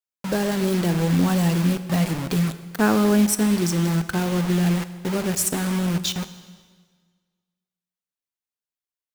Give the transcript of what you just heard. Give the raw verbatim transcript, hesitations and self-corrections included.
Bbala n'endaba omuwala alina ebbali ddene. Kaawa w'ensangi zino akaawa bulala oba bassaamu ki?